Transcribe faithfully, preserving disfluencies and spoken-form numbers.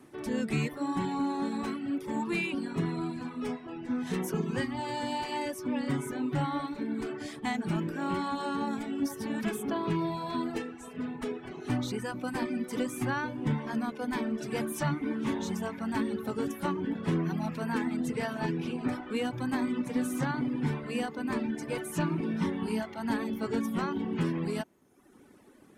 to keep on moving on. So let's raise and bond and hug arms to the stars. She's up all night to the sun, I'm up all night to get some. She's up all night for good fun, I'm up all night to get lucky. We up all night to the sun, we up all night to get some. We up all night for good fun, we up